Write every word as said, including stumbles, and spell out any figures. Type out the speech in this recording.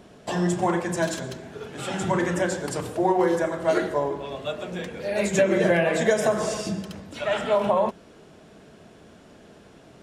Huge point of contention. A huge point of contention. It's a four-way Democratic vote. Hold on, let them take this. It's Democratic. Why don't you guys talk? You guys go home.